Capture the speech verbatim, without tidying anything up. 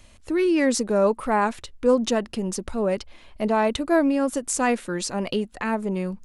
Three years ago, Kraft, Bill Judkins, a poet, and I took our meals at Cypher's on eighth Avenue.